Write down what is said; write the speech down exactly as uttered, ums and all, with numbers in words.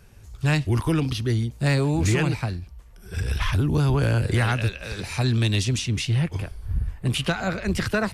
والكلهم مش باهيين. وشو الحل؟ الحل وهو إعادة الحل ما نجمش يمشي هكا. انت انت اقترحت